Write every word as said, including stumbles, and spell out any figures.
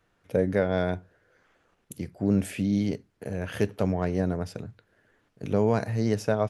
محتاجة يكون في آه، خطة معينة مثلا، اللي هو هي ساعة